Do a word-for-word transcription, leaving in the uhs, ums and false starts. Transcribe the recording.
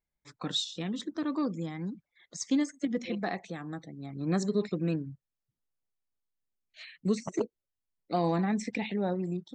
بافكّرش يعني مش للدرجة دي يعني، بس في ناس كتير بتحب أكلي عامةً يعني، الناس بتطلب منّي. بُصّي آه، أنا عندي فكرة حلوة أوي ليكِ،